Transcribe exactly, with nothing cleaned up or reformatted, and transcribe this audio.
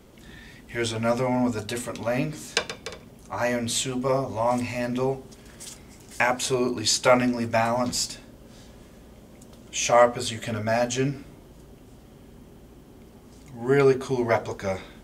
Here's another one with a different length. Iron Tsuba, long handle, absolutely stunningly balanced, sharp as you can imagine. Really cool replica.